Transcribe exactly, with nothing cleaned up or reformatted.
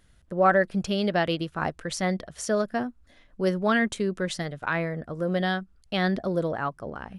The water contained about eighty-five percent of silica, with one or two percent of iron, alumina, and a little alkali.